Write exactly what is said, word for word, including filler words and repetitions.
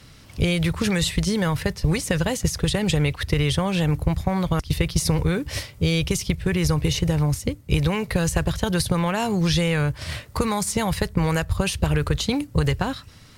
Et du coup, je me suis dit, mais en fait, oui, c'est vrai, c'est ce que j'aime. J'aime écouter les gens, j'aime comprendre ce qui fait qu'ils sont eux et qu'est-ce qui peut les empêcher d'avancer. Et donc, c'est à partir de ce moment-là où j'ai commencé, en fait, mon approche par le coaching, au départ.